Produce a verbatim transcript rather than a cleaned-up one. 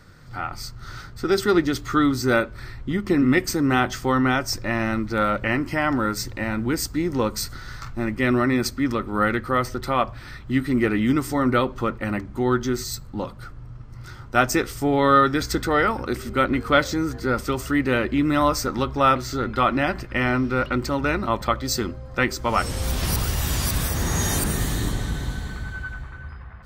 pass. So this really just proves that you can mix and match formats and uh, and cameras, and with speed looks, and again running a speed look right across the top, you can get a uniformed output and a gorgeous look. That's it for this tutorial. If you've got any questions, uh, feel free to email us at look labs dot net, and uh, until then, I'll talk to you soon. Thanks, bye bye.